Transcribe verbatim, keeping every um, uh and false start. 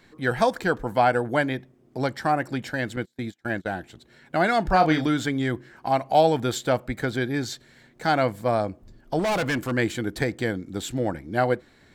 your healthcare provider when it electronically transmits these transactions. Now, I know I'm probably losing you on all of this stuff because it is kind of uh, a lot of information to take in this morning. Now, it